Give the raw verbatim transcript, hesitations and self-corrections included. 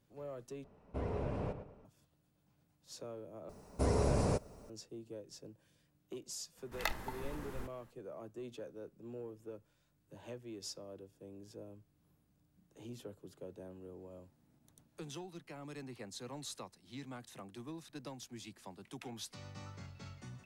Where I D so uh, as he gets, and it's for the for the end of the market that I D J, the, the more of the the heavier side of things, um, his records go down real well. Een zolderkamer in de Gentse Randstad. Hier maakt Frank de Wulf de dansmuziek van de toekomst.